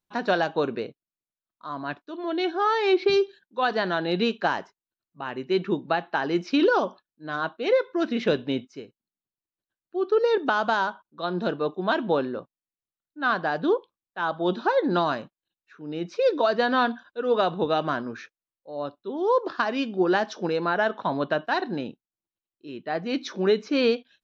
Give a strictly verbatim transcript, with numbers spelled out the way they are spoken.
হাঁটাচলা করবে। আমার তো মনে হয় সেই গজাননেরই কাজ, বাড়িতে ঢুকবার তালে ছিল, না পেরে প্রতিশোধ নিচ্ছে। পুতুলের বাবা গন্ধর্ব কুমার বলল, না দাদু, তা বোধ হয় নয়। শুনেছি গজানন রোগা ভোগা মানুষ, অত ভারী গোলা ছুঁড়ে মারার ক্ষমতা তার নেই। এটা যে ছুঁড়েছে